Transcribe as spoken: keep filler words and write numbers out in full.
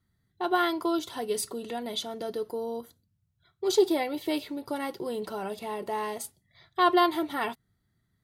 و با انگشت هاگسکویل را نشان داد و گفت موش کرمی فکر می کند او این کارا کرده است. قبلا هم حرف